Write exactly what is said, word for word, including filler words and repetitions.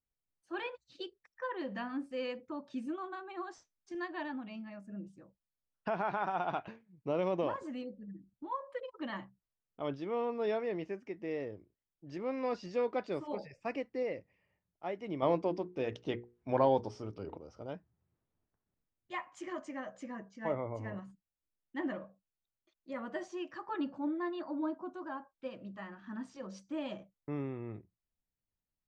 それに引っかかる男性と傷の舐めをしながらの恋愛をするんですよ。ははははなるほど。マジでよくない。本当によくない。あ、まあ自分の弱みを見せつけて、自分の市場価値を少しそ下げて、相手にマウントを取ってきてもらおうとするということですかね。いや、違う違う違う違はいはいうはいはい。違います。なんだろう。いや、私、過去にこんなに重いことがあって、みたいな話をして、うんうん。